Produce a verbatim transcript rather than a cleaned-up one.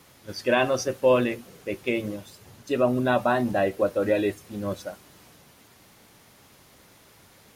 Los granos de polen, pequeños, llevan una banda ecuatorial espinosa.